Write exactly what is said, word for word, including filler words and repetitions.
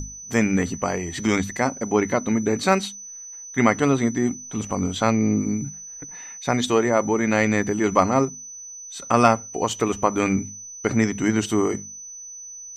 δεν έχει πάει συγκλονιστικά. Εμπορικά το Midnight Suns. Κρίμα κιόλας, γιατί τέλος πάντων σαν, σαν ιστορία μπορεί να είναι τελείως μπανάλ, αλλά ως τέλος πάντων παιχνίδι του είδους του